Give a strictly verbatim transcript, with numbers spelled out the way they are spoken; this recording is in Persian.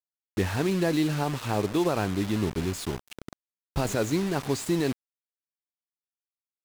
به همین دلیل هم هر دو برنده نوبل صلح شدند. پس از این نخستین